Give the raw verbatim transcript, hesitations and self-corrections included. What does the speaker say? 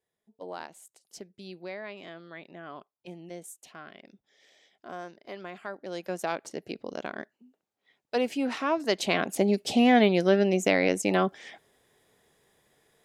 blessed to be where I am right now in this time. Um, and my heart really goes out to the people that aren't. But if you have the chance and you can and you live in these areas, you know,